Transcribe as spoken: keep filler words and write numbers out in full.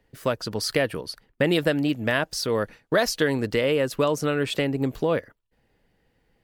flexible schedules. Many of them need maps or rest during the day, as well as an understanding employer.